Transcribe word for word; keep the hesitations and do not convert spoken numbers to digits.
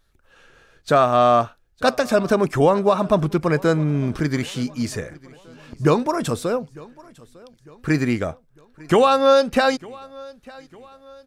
자, 까딱 잘못하면 교황과 한판 붙을 뻔했던 프리드리히 이 세. 명분을 줬어요. 프리드리히가. 교황은 태양이